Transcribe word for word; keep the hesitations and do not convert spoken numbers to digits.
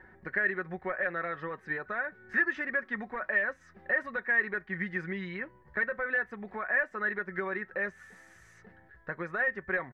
Такая, ребят, буква N оранжевого цвета. Следующая, ребятки, буква S. S вот такая, ребятки, в виде змеи. Когда появляется буква S, она, ребята, говорит S. Такой, знаете, прям